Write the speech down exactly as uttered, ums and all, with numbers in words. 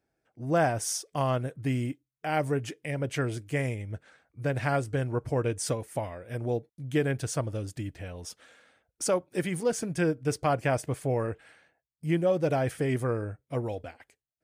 less on the average amateur's game than has been reported so far. And we'll get into some of those details. So if you've listened to this podcast before, you know that I favor a rollback.